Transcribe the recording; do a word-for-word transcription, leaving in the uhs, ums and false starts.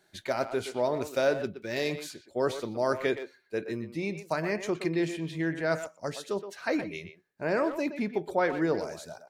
got this wrong. The Fed, the banks, of course, the market, that indeed financial conditions here, Jeff, are still tightening. And I don't think people quite realize that.